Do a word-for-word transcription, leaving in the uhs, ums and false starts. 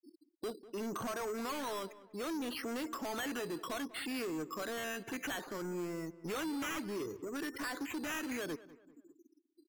این کار اونا یا نشونه کامل بده کار چیه یا کار چه کسانیه یا نگه یا بره تحقیقش در بیاره.